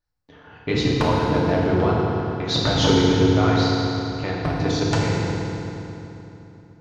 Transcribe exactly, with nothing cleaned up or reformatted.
It's important that everyone, especially little guys, can participate.